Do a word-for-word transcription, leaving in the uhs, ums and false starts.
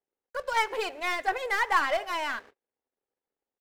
ก็ตัวเองผิดไงจะพี่น้าด่าได้ไงอ่ะ